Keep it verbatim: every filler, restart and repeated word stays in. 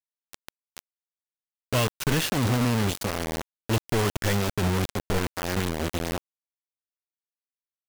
Well, traditionally homeowners uh, look forward to paying off their mortgage before retirement or living out.